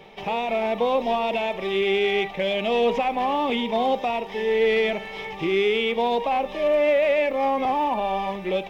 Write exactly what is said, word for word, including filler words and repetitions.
Par un beau mois d'avril que nos amants y vont partir, ils vont partir en Angleterre.